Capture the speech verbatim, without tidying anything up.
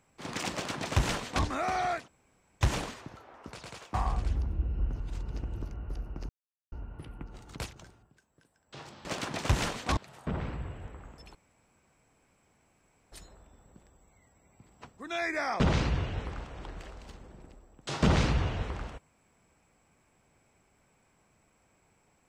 I'm hurt! Ah. Grenade out!